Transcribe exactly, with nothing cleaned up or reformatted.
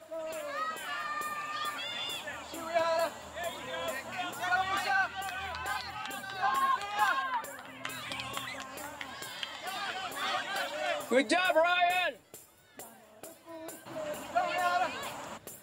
Good job, Ryan!